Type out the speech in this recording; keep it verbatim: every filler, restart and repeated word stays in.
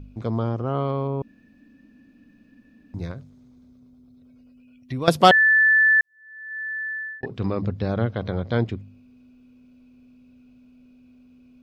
kemarau nya diwaspadai. Demam berdarah kadang-kadang juga